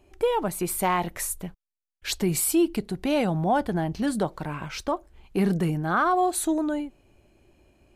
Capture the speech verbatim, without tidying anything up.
Tėvas įserksti. Štai sykį tupėjo motina ant lizdo krašto ir dainavo sūnui.